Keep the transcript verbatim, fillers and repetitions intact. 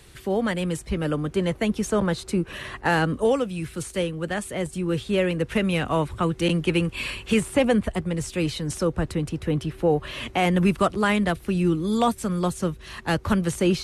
My name is Phemelo Motene. Thank you so much to um, all of you for staying with us as you were hearing the Premier of Gauteng giving his seventh administration, SOPA twenty twenty-four. And we've got lined up for you lots and lots of uh, conversations.